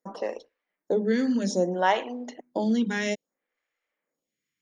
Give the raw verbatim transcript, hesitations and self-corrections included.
The room was enlightened only by